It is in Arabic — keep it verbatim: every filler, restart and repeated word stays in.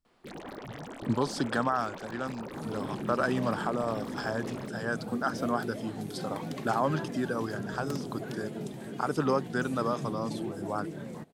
بص، الجامعة تقريبا لو هختار أي مرحلة في حياتي فهي هتكون أحسن واحدة فيهم بصراحة، لعوامل كتير أوي. يعني حاسس كنت عارف اللي هو كبرنا بقى خلاص،